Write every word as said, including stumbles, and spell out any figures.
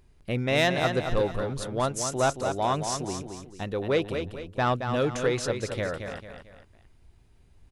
A man of the pilgrims once slept a long sleep, and awaking, found no trace of the caravan.